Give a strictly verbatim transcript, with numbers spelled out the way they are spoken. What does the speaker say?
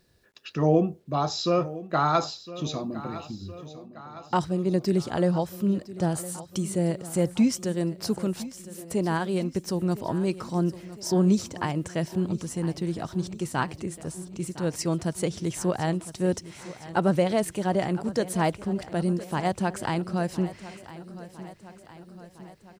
Strom, Wasser, Gas zusammenbrechen würde. Auch wenn wir natürlich alle hoffen, dass diese sehr düsteren Zukunftsszenarien bezogen auf Omikron so nicht eintreffen und dass ja natürlich auch nicht gesagt ist, dass die Situation tatsächlich so ernst wird. Aber wäre es gerade ein guter Zeitpunkt bei den Feiertagseinkäufen,